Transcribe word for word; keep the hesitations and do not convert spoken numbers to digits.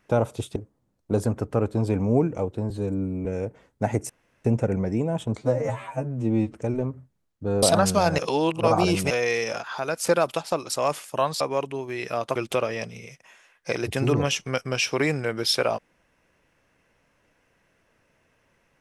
تعرف تشتري. لازم تضطر تنزل مول او تنزل آه، ناحية سنتر المدينة عشان تلاقي حد بيتكلم بس انا اسمع ان بقى لغة اضربي في عالمية. حالات سرقه بتحصل سواء في فرنسا برضو باعتقد انجلترا يعني. الاتنين دول خطورة. مش م- مشهورين بالسرقه.